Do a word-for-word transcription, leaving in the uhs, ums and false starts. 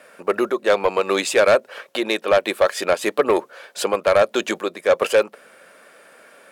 Penduduk yang memenuhi syarat kini telah divaksinasi penuh, sementara tujuh puluh tiga persen